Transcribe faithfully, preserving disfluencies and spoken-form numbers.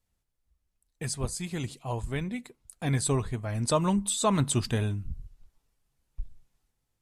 Es war sicherlich aufwendig, eine solche Weinsammlung zusammenzustellen.